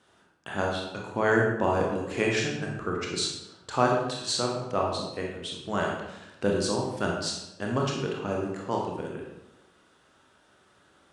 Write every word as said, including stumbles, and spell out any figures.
has acquired by location and purchase title to several thousand acres of land that is all fenced and much of it highly cultivated.